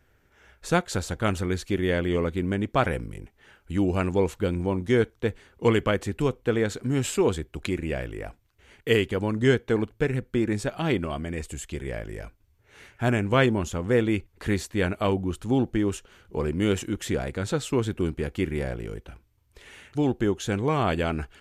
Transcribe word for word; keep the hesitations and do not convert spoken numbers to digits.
Saksassa kansalliskirjailijoillakin meni paremmin. Johann Wolfgang von Goethe oli paitsi tuottelias myös suosittu kirjailija. Eikä von Goethe ollut perhepiirinsä ainoa menestyskirjailija. Hänen vaimonsa veli Christian August Vulpius oli myös yksi aikansa suosituimpia kirjailijoita. Vulpiuksen laajan,